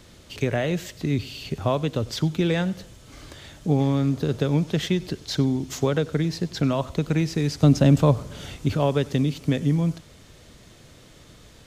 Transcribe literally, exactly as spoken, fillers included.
gereift, ich habe dazugelernt. Und der Unterschied zu vor der Krise, zu nach der Krise ist ganz einfach, ich arbeite nicht mehr im Unternehmen.